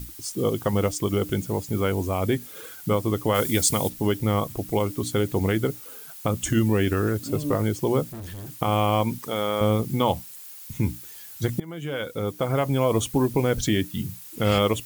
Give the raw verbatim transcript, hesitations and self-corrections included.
kamera sleduje prince vlastně za jeho zády. Byla to taková jasná odpověď na popularitu série Tomb Raider. A Tomb Raider, jak se správně slovuje. A uh, no, hm. řekněme, že ta hra měla rozporuplné přijetí. Uh,